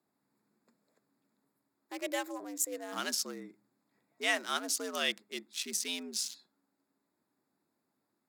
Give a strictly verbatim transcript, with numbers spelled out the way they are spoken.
I could definitely see that. Honestly, yeah, and honestly, like, it, she seems